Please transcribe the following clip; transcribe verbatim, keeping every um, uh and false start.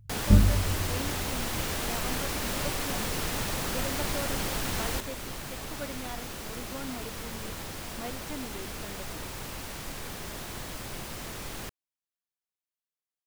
മരിച്ച നിലയിൽ കണ്ടെത്തി.